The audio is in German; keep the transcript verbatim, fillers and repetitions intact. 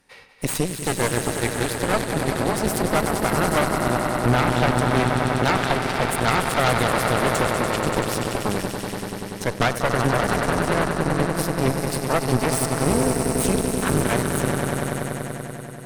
Es hilft der Republik Österreich, um die Großinstitute verantwortlichen Nachhaltigkeitsnachfrage aus der wirtschaftlichen Berücksichtigungen. Seit Mai zweitausendneunzehn kann der Republik den Export in Westen viel Anreize